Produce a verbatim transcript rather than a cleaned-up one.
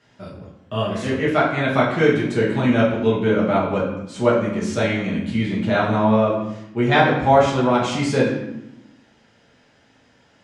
Honestly. If I and if I could to, to clean up a little bit about what Swetnick is saying and accusing Kavanaugh of, we have it partially right. She said